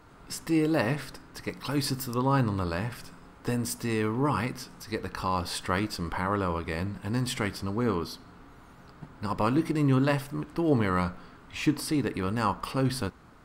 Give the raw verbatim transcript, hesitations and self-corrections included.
Steer left to get closer to the line on the left, then steer right to get the car straight and parallel again, and then straighten the wheels. Now by looking in your left door mirror, you should see that you are now closer